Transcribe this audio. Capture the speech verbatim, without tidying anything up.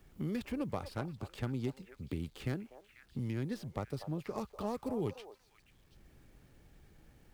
مےٚ چھنہٕ باسان بہٕ کھیمہٕ ییٚتہ بیٚیہ کھٮ۪ن۔ میٲنس بتس منٛز چھ اکھ کاکروچ۔